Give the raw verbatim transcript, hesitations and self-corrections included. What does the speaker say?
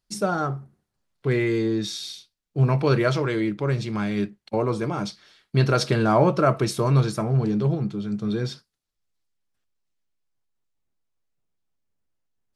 vista, pues uno podría sobrevivir por encima de todos los demás, mientras que en la otra, pues todos nos estamos muriendo juntos. Entonces,